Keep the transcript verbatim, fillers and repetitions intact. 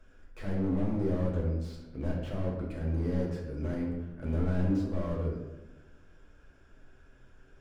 came among the Ardens, and that child became the heir to the name and the lands of Arden.